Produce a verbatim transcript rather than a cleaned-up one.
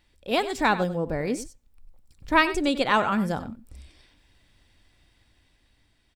and the traveling Wilburys, trying to make it out on his own.